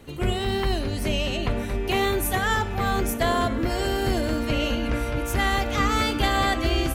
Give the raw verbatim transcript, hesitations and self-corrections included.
Cruising, can't stop, won't stop moving.